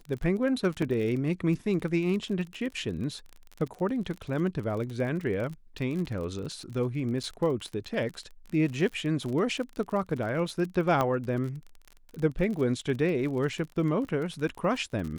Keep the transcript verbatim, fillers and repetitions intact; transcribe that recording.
The penguins of today make me think of the ancient Egyptians. According to Clement of Alexandria, Taine tells us, though he misquotes the text, the Egyptians worshipped the crocodiles that devoured them. The penguins today worship the motors that crush them.